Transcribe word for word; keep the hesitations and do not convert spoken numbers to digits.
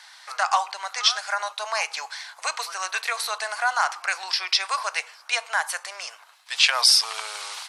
та автоматичних гранатометів. Випустили до трьох сотень гранат, приглушуючи виходи п'ятнадцяти мін. Під час